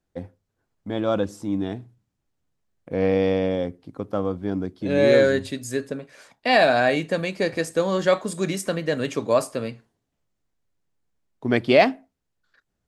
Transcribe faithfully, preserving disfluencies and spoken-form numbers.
Melhor assim, né? É, o que que eu tava vendo aqui É, eu ia mesmo? te dizer também. É, aí também que a questão, eu jogo com os guris também de noite, eu gosto também. Como é que é?